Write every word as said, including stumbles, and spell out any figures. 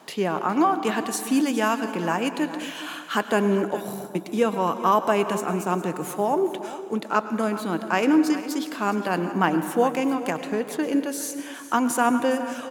Thea Anger, die hat es viele Jahre geleitet, hat dann auch mit ihrer Arbeit das Ensemble geformt und ab neunzehnhunderteinundsiebzig kam dann mein Vorgänger Gerd Hölzel in das Ensemble